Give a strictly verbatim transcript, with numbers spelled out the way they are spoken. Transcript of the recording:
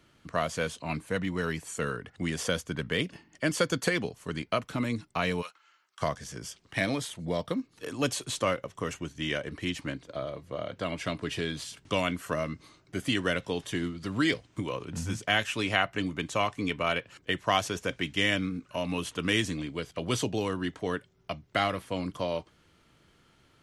process on February third. We assessed the debate and set the table for the upcoming Iowa caucuses. Panelists, welcome. Let's start, of course, with the uh, impeachment of uh, Donald Trump, which has gone from the theoretical to the real. Well, it's, mm-hmm. it's actually happening. We've been talking about it, a process that began almost amazingly with a whistleblower report about a phone call